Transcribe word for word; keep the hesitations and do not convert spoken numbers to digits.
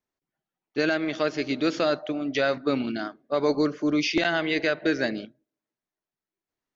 دلم میخواست یکی دو ساعت تو اون جو بمونم و با گلفروشیه هم یه گپ بزنیم.